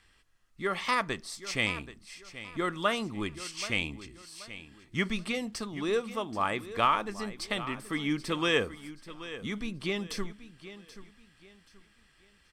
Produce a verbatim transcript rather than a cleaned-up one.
Your habits change. Your language changes. You begin to live the life God has intended for you to live. You begin to